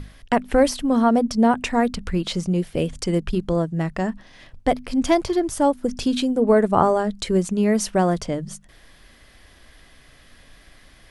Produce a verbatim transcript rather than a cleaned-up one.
At first, Muhammad did not try to preach his new faith to the people of Mecca, but contented himself with teaching the word of Allah to his nearest relatives.